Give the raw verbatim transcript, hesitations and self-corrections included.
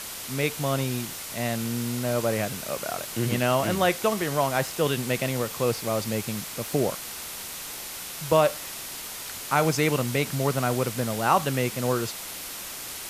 make money and nobody had to know about it, mm-hmm. you know? Mm-hmm. And, like, don't get me wrong, I still didn't make anywhere close to what I was making before. But I was able to make more than I would have been allowed to make in order to